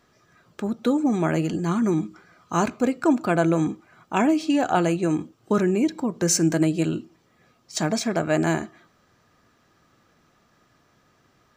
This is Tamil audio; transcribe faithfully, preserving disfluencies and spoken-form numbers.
பூத்தூவும் மழையில் நானும் ஆர்ப்பரிக்கும் கடலும் அழகிய அலையும் ஒரு நீர்க்கோட்டு சிந்தனையில் சடசடவென